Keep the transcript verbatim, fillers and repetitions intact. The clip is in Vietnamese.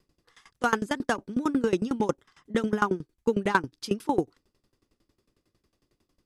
Toàn dân tộc muôn người như một, đồng lòng cùng Đảng, Chính phủ,